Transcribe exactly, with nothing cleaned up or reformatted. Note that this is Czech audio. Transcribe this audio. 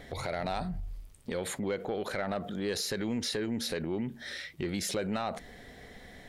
ochrana. Jo, funguje jako ochrana, je sedm sedm sedm, je výsledná